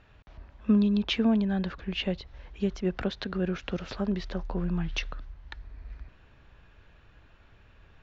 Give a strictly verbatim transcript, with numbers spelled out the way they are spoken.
мне ничего не надо включать, я тебе просто говорю что руслан бестолковый мальчик